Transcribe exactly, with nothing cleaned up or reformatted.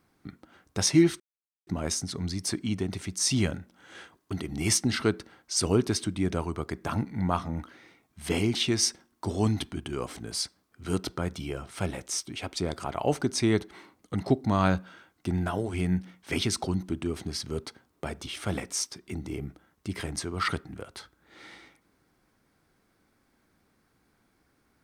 Das hilft meistens, um sie zu identifizieren. Und im nächsten Schritt solltest du dir darüber Gedanken machen, welches Grundbedürfnis wird bei dir verletzt. Ich habe sie ja gerade aufgezählt und guck mal genau hin, welches Grundbedürfnis wird bei dich verletzt, indem die Grenze überschritten wird.